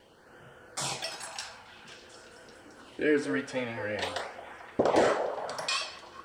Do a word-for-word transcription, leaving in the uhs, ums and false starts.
There's the retaining ring.